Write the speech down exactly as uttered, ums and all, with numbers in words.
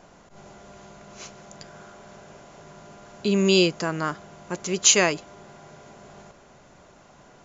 имеет она отвечай